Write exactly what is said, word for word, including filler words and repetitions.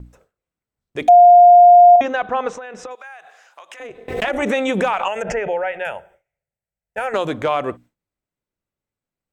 The in that promised land so bad. Okay, everything you've got on the table right now. I don't know that God